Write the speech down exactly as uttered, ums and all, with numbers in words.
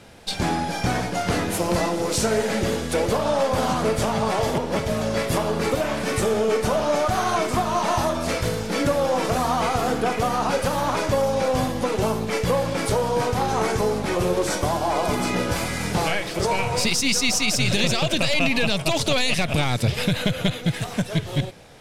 van oude zee tot aan het touw, van Drenthe tot aan het Waard, nog uit dat blijft aan Wonderland, komt tot aan onder de stad. Zie, zie, zie, zie, zie, er is altijd één die er dan toch doorheen gaat praten.